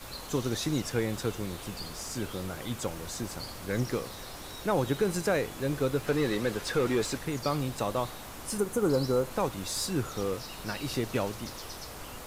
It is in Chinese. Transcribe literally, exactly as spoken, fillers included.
做这个心理测验，测出你自己适合哪一种的市场人格。那我觉得更是在人格的分裂里面的策略，是可以帮你找到这个这个人格到底适合哪一些标的。